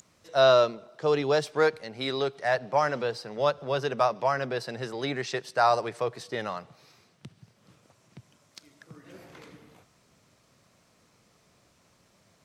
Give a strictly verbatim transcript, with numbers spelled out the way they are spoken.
Um, Cody Westbrook, and he looked at Barnabas, and what was it about Barnabas and his leadership style that we focused in on?